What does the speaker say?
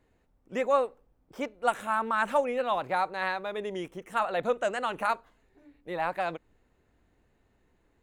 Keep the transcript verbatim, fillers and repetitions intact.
เรียกว่าคิดราคามาเท่านี้ตลอดครับนะฮะไม่ได้มีคิดค่าอะไรเพิ่มเติมแน่นอนครับนี่แหละครับการ